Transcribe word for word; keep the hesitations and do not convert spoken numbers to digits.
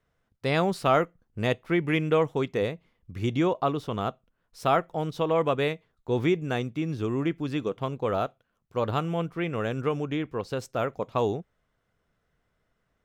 তেওঁ ছাৰ্ক নেতৃবৃন্দৰ সৈতে ভিডিঅ’ আলোচনাত ছাৰ্ক অঞ্চলৰ বাবে ক'ভিড নাইনটিন জৰুৰী পুঁজি গঠন কৰাত প্ৰধানমন্ত্ৰী নৰেন্দ্ৰ মোদীৰ প্ৰচেষ্টাৰ কথাও